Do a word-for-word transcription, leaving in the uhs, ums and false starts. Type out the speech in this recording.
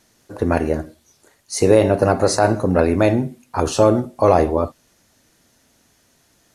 primària, si bé no tan apressant com l'aliment, el son o l'aigua.